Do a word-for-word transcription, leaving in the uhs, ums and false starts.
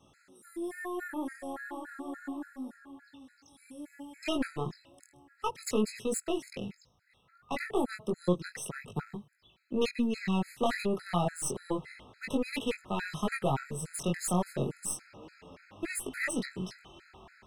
General, access to spaces. I don't know what the world looks like now. Maybe we have flying cars or communicate by hot drives instead of cell phones. Where's the president?